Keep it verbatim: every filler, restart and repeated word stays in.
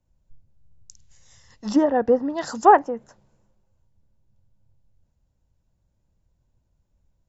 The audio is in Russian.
вера без меня хватит